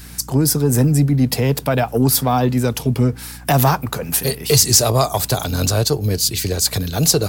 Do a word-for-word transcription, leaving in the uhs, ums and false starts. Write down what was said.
größere Sensibilität bei der Auswahl dieser Truppe erwarten können, finde ich. Es ist aber auf der anderen Seite, um jetzt, ich will jetzt keine Lanze